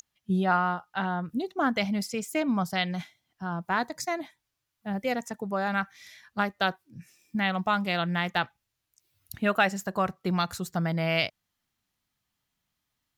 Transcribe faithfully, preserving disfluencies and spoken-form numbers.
Ja äh, nyt mä oon tehnyt siis semmoisen äh, päätöksen, äh, tiedätkö, kun voi aina laittaa, näillä on pankeilla on näitä, jokaisesta korttimaksusta menee